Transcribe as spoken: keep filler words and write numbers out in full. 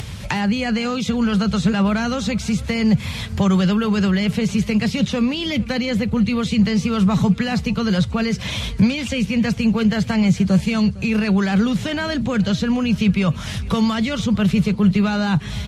A día de hoy, según los datos elaborados, existen por doble u doble u doble u efe, existen casi ocho mil hectáreas de cultivos intensivos bajo plástico, de las cuales mil seiscientos cincuenta están en situación irregular. Lucena del Puerto es el municipio con mayor superficie cultivada